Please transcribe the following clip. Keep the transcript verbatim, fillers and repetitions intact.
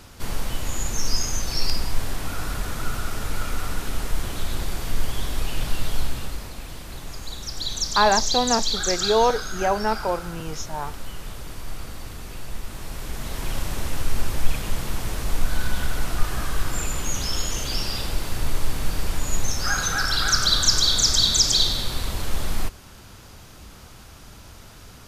A la zona superior hi ha una cornisa.